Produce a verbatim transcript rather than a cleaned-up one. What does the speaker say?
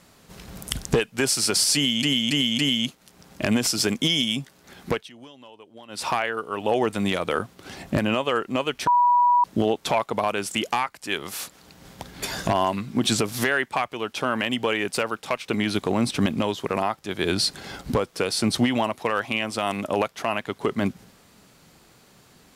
that this is a C, D, D, D, and this is an E, but you will know that one is higher or lower than the other. And another, another term we'll talk about is the octave, um, which is a very popular term. Anybody that's ever touched a musical instrument knows what an octave is. But uh, since we want to put our hands on electronic equipment